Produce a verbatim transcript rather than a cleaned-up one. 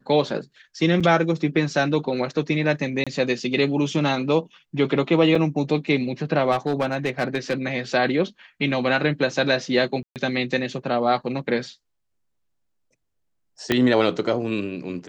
cosas. Sin embargo, estoy pensando, como esto tiene la tendencia de seguir evolucionando, yo creo que va a llegar un punto que muchos trabajos van a dejar de ser necesarios y no van a reemplazar la C I A completamente en esos trabajos, ¿no crees? Sí, mira, bueno, tocas un, un